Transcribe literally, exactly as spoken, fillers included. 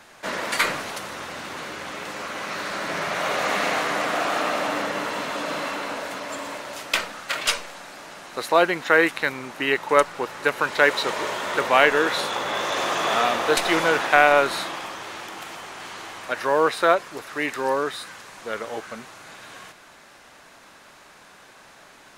The sliding tray can be equipped with different types of dividers. Um, this unit has a drawer set with three drawers that open.